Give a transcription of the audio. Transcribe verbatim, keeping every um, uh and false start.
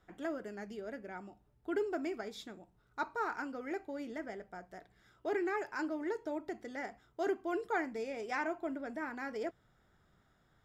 நாட்டில் ஒரு நதியோர கிராமம், குடும்பமே வைஷ்ணவம். அப்பா அங்கே உள்ள கோயிலில் வேலை பார்த்தார். ஒரு நாள் அங்கே உள்ள தோட்டத்தில் ஒரு பொன் குழந்தைய யாரோ கொண்டு வந்து அனாதைய